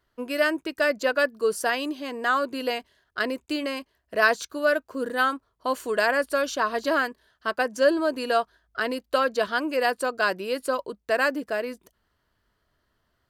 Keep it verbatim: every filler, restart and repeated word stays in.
जहांगीरान तिका जगत गोसाईन हें नांव दिलें आनी तिणें राजकुंवर खुर्राम हो फुडाराचो शाहजहान हाका जल्म दिलो आनी तो जहांगीराचो गादयेचो उत्तराधिकारी जालो.